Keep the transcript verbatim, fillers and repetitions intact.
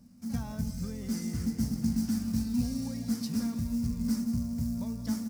การเพลงมวยชนำบองจับ